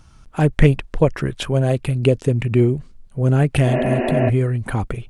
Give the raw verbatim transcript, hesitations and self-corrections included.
I paint portraits when I can get them to do. When I can't, I come here and copy.